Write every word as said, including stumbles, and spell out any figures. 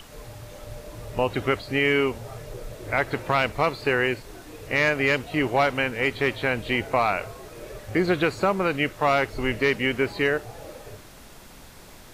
Multi-Equip's new Active Prime pump series, and the M Q Whiteman H H N G five. These are just some of the new products that we've debuted this year.